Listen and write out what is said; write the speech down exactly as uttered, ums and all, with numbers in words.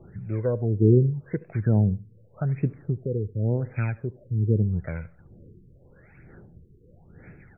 누가복음 십구 장 삼십칠 절에서 사십삼 절입니다.